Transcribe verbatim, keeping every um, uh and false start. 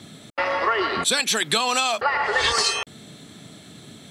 Three. Centric going up. Black livery.